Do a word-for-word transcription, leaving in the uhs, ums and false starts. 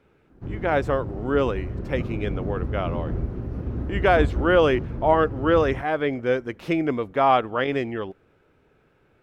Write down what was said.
You guys aren't really taking in the Word of God, are you? You guys really aren't really having the, the kingdom of God reign in your life.